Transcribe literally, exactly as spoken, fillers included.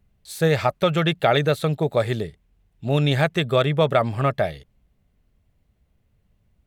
ସେ ହାତଯୋଡ଼ି କାଳିଦାସଙ୍କୁ କହିଲେ, ମୁଁ ନିହାତି ଗରିବ ବ୍ରାହ୍ମଣଟାଏ ।